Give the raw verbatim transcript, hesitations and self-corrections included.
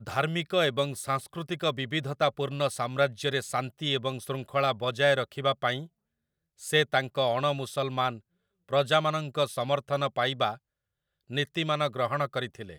ଧାର୍ମିକ ଏବଂ ସାଂସ୍କୃତିକ ବିବିଧତାପୂର୍ଣ୍ଣ ସାମ୍ରାଜ୍ୟରେ ଶାନ୍ତି ଏବଂ ଶୃଙ୍ଖଳା ବଜାୟ ରଖିବା ପାଇଁ ସେ ତାଙ୍କ ଅଣ-ମୁସଲମାନ ପ୍ରଜାମାନଙ୍କ ସମର୍ଥନ ପାଇବା ନୀତିମାନ ଗ୍ରହଣ କରିଥିଲେ ।